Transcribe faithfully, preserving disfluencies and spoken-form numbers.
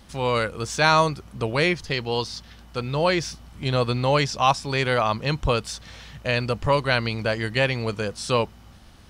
for the sound, the wavetables, the noise, you know, the noise oscillator um, inputs, and the programming that you're getting with it. So